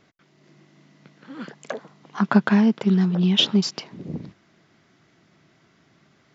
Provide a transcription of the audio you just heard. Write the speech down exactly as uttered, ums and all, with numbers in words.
а какая ты на внешность